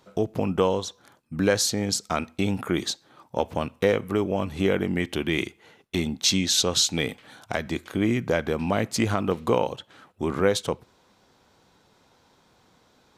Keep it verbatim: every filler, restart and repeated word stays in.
open doors, blessings, and increase upon everyone hearing me today. In Jesus' name, I decree that the mighty hand of God will rest upon